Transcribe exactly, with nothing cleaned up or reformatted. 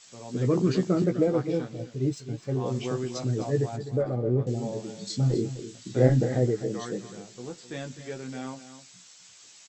وده برضه شكل عندك لعبه كده بتاعت ريس كانت حلوه قوي، مش فاكر اسمها ايه، لعبه سباق العربيات اللي عندك اسمها ايه؟ جراند حاجه كده مش فاكر.